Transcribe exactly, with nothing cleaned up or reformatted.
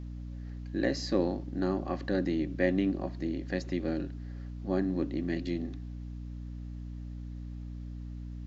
Less so now after the banning of the festival, one would imagine.